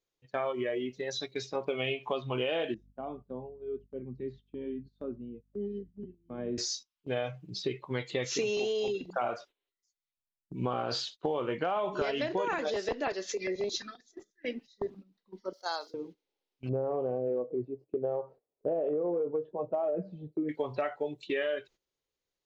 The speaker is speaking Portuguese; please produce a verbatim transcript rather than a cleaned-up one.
e tal. E aí tem essa questão também com as mulheres e tal. Então eu te perguntei se tinha ido sozinha. Uhum. Mas, né, não sei como é que é, aqui é um pouco Sim, complicado. Mas, pô, legal, e é cara. E, pô, verdade, é verdade. Assim, a gente não se sente muito confortável. não, né, eu acredito que não. É, eu, eu vou te contar, antes de tu me contar como que é